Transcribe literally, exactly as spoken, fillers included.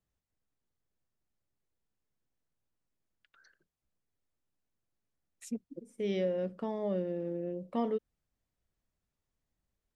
C'est euh, quand, euh, quand l'autre